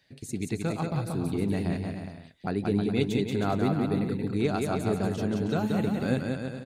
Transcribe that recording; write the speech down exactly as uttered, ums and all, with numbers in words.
කිසි විටක අපහසුයේ නැහැ. පරිගැනීමේ චේතනාවෙන් වෙනකෙකුගේ අසාධ්‍ය දර්ශන මුදා හැරීම